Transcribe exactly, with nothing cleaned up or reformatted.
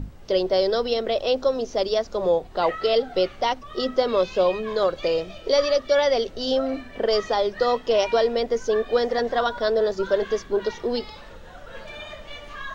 treinta de noviembre en comisarías como Cauquel, Petacc y Temozón Norte. La directora del I M S S resaltó que actualmente se encuentran trabajando en los diferentes puntos ubicados